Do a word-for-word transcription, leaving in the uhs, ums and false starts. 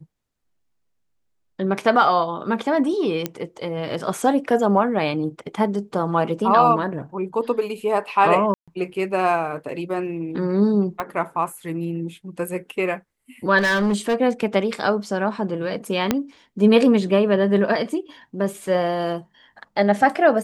المكتبة اه المكتبة دي ات- ات- اتأثرت كذا مرة، يعني اتهدت مرتين أو اه، مرة. والكتب اللي فيها اتحرقت اه. قبل كده تقريبا. امم فاكرة في عصر مين، مش متذكرة. وانا مش فاكرة كتاريخ قوي بصراحة دلوقتي، يعني دماغي مش جايبة ده دلوقتي، بس آه، انا فاكرة.